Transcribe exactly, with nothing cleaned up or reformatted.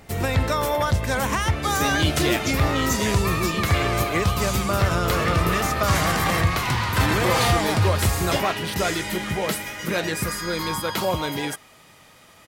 新意见，непрошенный гость, напад ждали тут хвост, брали со своими законами.